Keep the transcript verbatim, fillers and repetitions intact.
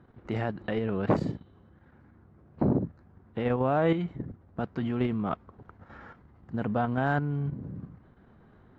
Etihad Airways. E Y empat tujuh lima penerbangan